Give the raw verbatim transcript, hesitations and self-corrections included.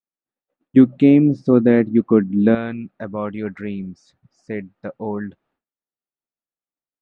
"You came so that you could learn about your dreams," said the old